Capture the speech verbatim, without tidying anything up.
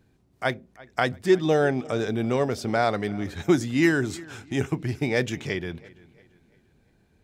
I I did learn a, an enormous amount. I mean, we, it was years, you know, being educated.